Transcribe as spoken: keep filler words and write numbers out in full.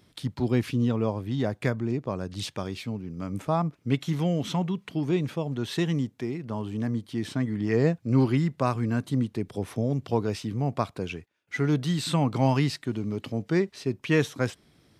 qui pourraient finir leur vie accablés par la disparition d'une même femme, mais qui vont sans doute trouver une forme de sérénité dans une amitié singulière, nourrie par une intimité profonde, progressivement partagée. Je le dis sans grand risque de me tromper, cette pièce reste